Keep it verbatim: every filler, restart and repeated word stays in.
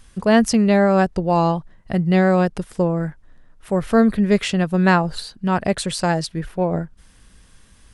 glancing narrow at the wall and narrow at the floor, for firm conviction of a mouse not exercised before.